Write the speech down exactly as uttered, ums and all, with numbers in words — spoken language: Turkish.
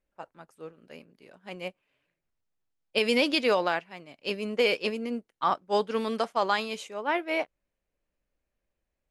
kapatmak zorundayım diyor. Hani evine giriyorlar, hani evinde evinin a- bodrumunda falan yaşıyorlar ve